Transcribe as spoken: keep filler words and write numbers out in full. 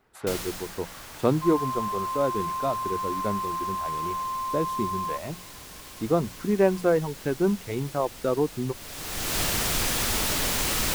써야 되고 또 전기요금 정도는 써야 되니까 그래서 일한 경비는 당연히 뺄 수 있는데 이건 프리랜서의 형태든 개인 사업자로 등록